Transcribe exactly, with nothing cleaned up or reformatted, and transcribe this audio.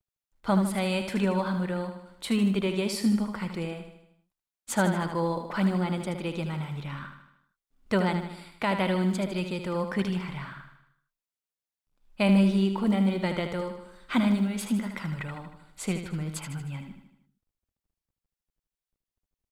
범사에 두려워함으로 주인들에게 순복하되 선하고 관용하는 자들에게만 아니라 또한 까다로운 자들에게도 그리하라. 애매히 고난을 받아도 하나님을 생각함으로 슬픔을 참으면